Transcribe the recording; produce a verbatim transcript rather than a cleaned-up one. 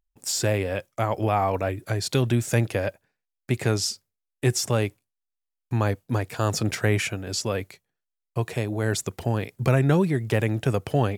say it out loud. I, I still do think it because it's like my my concentration is like, okay, where's the point? But I know you're getting to the point.